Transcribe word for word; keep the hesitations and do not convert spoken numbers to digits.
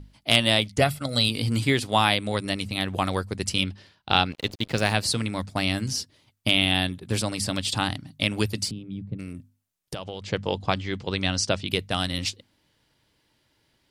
And I definitely, and here's why more than anything I'd want to work with the team. Um, it's because I have so many more plans and there's only so much time. And with the team, you can double, triple, quadruple the amount of stuff you get done in